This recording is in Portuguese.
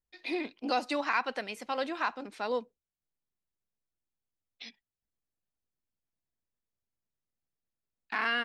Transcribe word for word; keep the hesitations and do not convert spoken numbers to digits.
Gosto de urrapa também. Você falou de urrapa, não falou?